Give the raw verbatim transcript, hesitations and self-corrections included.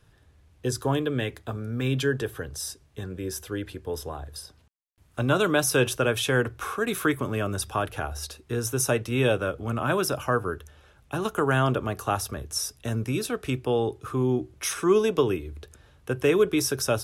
is going to make a major difference in these three people's lives. Another message that I've shared pretty frequently on this podcast is this idea that when I was at Harvard, I look around at my classmates, and these are people who truly believed that they would be successful